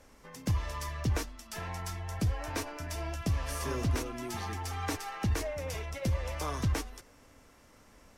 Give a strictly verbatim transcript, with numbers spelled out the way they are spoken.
Feel good music. Uh.